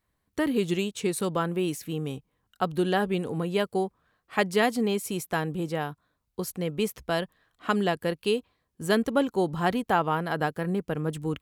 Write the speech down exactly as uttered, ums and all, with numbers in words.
تر ہجری چھ سو بانوے عیسوی میں عبد اللہ بن امیہ کو حجاج نے سیستان بھیجا اس نے بست پر حملہ کرکے زنتبل کو بھاری تاوان ادا کرنے پر مجبور